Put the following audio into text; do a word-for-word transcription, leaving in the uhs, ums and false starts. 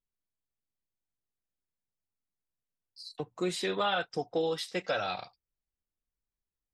職種は渡航してから